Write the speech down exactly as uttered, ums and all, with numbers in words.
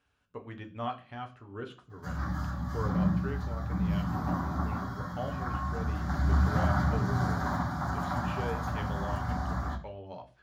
but we did not have to risk the rain for about three o'clock in the afternoon when we were almost ready to put the raft over if Suchet came along and took us all off.